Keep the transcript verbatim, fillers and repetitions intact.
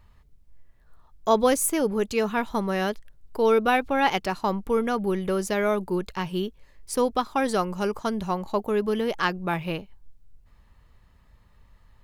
অৱশ্যে উভতি অহাৰ সময়ত ক'ৰবাৰ পৰা এটা সম্পূৰ্ণ বুলড'জাৰৰ গোট আহি চৌপাশৰ জংঘলখন ধ্বংস কৰিবলৈ আগবাঢ়ে।